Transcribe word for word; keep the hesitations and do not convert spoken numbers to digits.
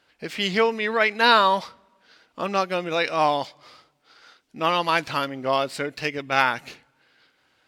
If he healed me right now, I'm not going to be like, oh, not on my timing, God, so take it back.